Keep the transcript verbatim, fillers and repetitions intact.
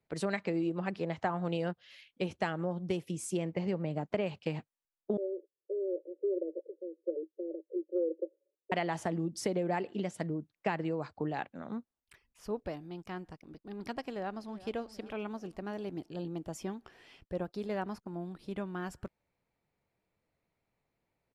personas que vivimos aquí en Estados Unidos estamos deficientes de omega tres, que es un para la salud cerebral y la salud cardiovascular, ¿no? Súper, me encanta. Me encanta que le damos un giro, siempre hablamos del tema de la alimentación, pero aquí le damos como un giro más